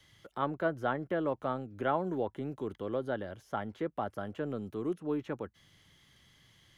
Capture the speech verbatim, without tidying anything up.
आमकां जाणट्या लोकांक ग्रावंड वॉकिंग करतलो जाल्यार सांजचें पांचांच्या नंतरूच वयचें पडटा.